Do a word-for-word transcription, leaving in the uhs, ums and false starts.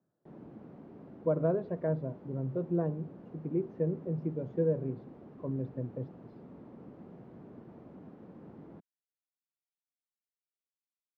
Guardades a casa durant tot l'any, s'utilitzen en situació de risc, com les tempestes.